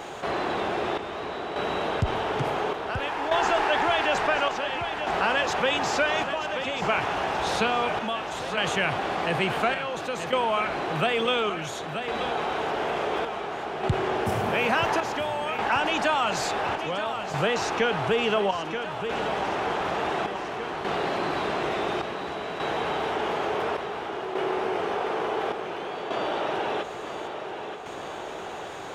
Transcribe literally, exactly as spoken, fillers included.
And it wasn't the greatest penalty. And it's been saved by the keeper. So much pressure. If he fails to score, they lose. They lose. He had to score, and he does. And he well, does. This could be the one. This could be the one.